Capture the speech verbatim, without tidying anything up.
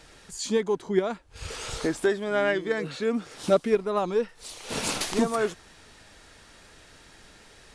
Z śniegu od chuja. Jesteśmy na największym. Napierdalamy. Nie ma już